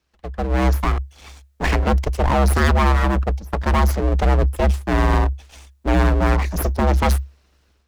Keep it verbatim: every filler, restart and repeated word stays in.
كان صعب وحاجات كتير أوي صعبة، أنا كنت فاكرة راسي من كده بكتير، فما ما حسيت إن أنا فشل.